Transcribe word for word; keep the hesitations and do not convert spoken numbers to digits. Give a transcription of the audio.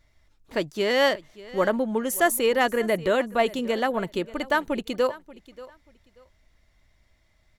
ஐயே, உடம்பு முழுசா சேராகுற இந்த டர்ட் பைக்கிங் எல்லாம் உனக்கு எப்படித்தான் பிடிக்குதோ?